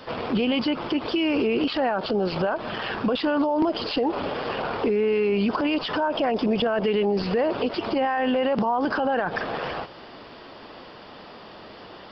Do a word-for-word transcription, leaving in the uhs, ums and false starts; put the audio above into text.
Gelecekteki iş hayatınızda başarılı olmak için e, yukarıya çıkarkenki mücadelenizde etik değerlere bağlı kalarak